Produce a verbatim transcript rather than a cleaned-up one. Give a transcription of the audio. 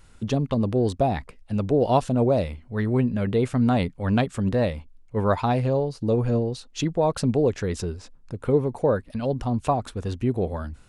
He jumped on the bull's back, and the bull off and away, where you wouldn't know day from night or night from day. Over high hills, low hills, sheep walks and bullock traces, the Cove of Cork, and old Tom Fox with his bugle horn.